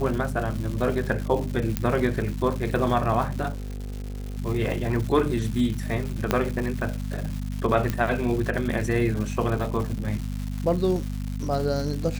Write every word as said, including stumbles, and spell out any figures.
مثلا من درجة الحب لدرجة الكره كده مرة واحدة، يعني بكره شديد، فاهم؟ لدرجة إن أنت ت- تبقى بتهاجمه وبترمي أزايز والشغل ده كله باين. برضو ما نقدرش